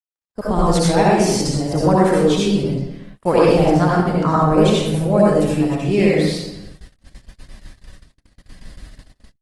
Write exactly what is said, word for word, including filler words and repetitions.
Columbus' gravity system is a wonderful achievement, for it has not been in operation for more than three hundred years.